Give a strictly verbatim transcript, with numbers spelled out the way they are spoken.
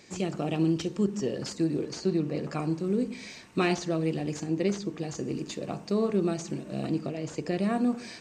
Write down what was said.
Am început studiul, studiul belcantului, maestru Aurel Alexandrescu, clasă de liceu orator, maestru Nicolae Secăreanu,